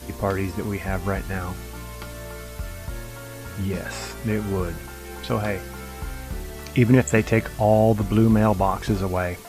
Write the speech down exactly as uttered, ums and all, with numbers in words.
parties that we have right now? Yes, it would. So hey, even if they take all the blue mailboxes away,